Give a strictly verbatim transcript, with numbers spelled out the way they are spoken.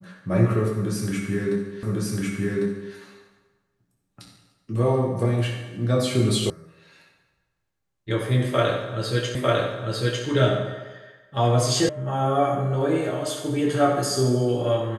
Minecraft ein bisschen gespielt, ein bisschen gespielt. War, war eigentlich ein ganz schönes Spiel. Ja, auf jeden Fall. Das hört sich, das hört sich gut an. Aber was ich jetzt mal neu ausprobiert habe, ist so, ähm,